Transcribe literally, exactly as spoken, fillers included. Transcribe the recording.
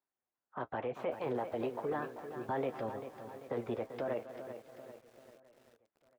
Aparece en la película Vale Todo, del director